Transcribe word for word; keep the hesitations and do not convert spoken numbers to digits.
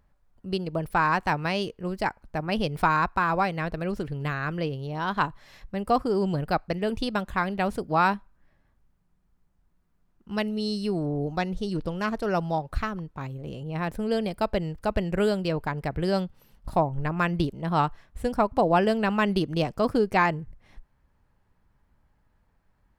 บินอยู่บนฟ้าแต่ไม่รู้จักแต่ไม่เห็นฟ้าปลาว่ายน้ำแต่ไม่รู้สึกถึงน้ำอะไรอย่างเงี้ยค่ะมันก็คือเหมือนกับเป็นเรื่องที่บางครั้งเรารู้สึกว่ามันมีอยู่มันอยู่ตรงหน้าจนเรามองข้ามมันไปอะไรอย่างเงี้ยค่ะซึ่งเรื่องเนี้ยก็เป็นก็เป็นเรื่องเดียวกันกับเรื่องของน้ำมันดิบนะคะซึ่งเขาก็บอกว่าเรื่องน้ำมันดิบเนี่ยก็คือการ